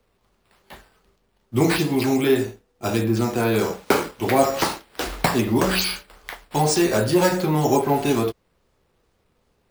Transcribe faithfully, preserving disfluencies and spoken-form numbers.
Donc si vous jonglez avec des intérieurs droite et gauche, pensez à directement replanter votre